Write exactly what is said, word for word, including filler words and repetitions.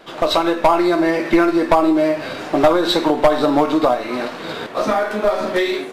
असांजे पाणीअ में पीअण जे पाणी में नवे सैकड़ो पॉइज़न मौजूदु आहे। हींअर असां अचूं था सभई